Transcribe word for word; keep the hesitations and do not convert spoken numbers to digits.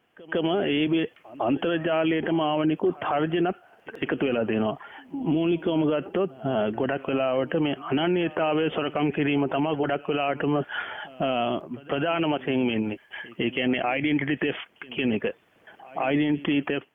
එකම ඒ අන්තර්ජාලයටම ආවනිකුත් තර්ජනත් එකතු වෙලා දෙනවා. මූලිකවම ගත්තොත් ගොඩක් වෙලාවට මේ අනන්‍යතාවය සොරකම් කිරීම තමයි ගොඩක් වෙලාවටම ප්‍රධාන වශයෙන් වෙන්නේ. ඒ කියන්නේ ඩෙන්ටිටි තෙෆ්ට් කියන එක. ඩෙන්ටිටි තෙෆ්ට්